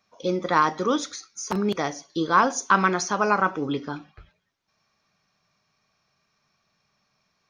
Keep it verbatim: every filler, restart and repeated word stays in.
Entre etruscs, samnites i gals amenaçava la república.